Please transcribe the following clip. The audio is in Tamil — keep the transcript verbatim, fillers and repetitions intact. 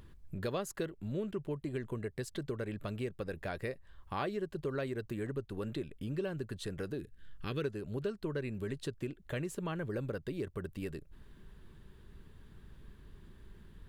கவாஸ்கர் மூன்று போட்டிகள் கொண்ட டெஸ்ட் தொடரில் பங்கேற்பதற்காக ஆயிரத்து தொள்ளாயிரத்து எழுபத்து ஒன்றில் இங்கிலாந்துக்குச் சென்றது அவரது முதல் தொடரின் வெளிச்சத்தில் கணிசமான விளம்பரத்தை ஏற்படுத்தியது.